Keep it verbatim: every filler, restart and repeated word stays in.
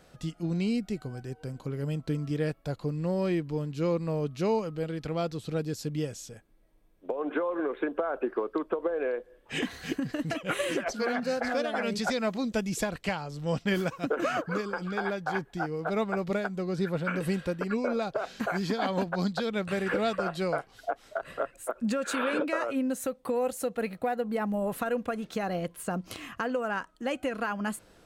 Uniti, come detto in collegamento in diretta con noi. Buongiorno Joe e ben ritrovato su Radio S B S. Buongiorno, simpatico, tutto bene? spero spero che non ci sia una punta di sarcasmo nella, nel, nell'aggettivo, però me lo prendo così facendo finta di nulla. Dicevamo buongiorno e ben ritrovato Joe. Joe ci venga in soccorso perché qua dobbiamo fare un po' di chiarezza. Allora, lei terrà una